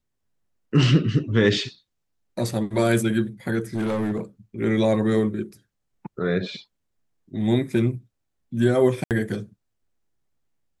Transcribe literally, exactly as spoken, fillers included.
ماشي. عشان بقى عايز اجيب حاجات كتير قوي بقى غير العربية والبيت. ماشي. ممكن. دي اول حاجة كده.